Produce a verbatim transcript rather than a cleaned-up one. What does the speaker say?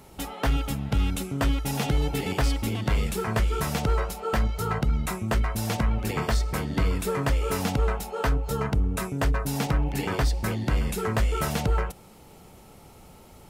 Please believe me. Please believe me. Please believe me.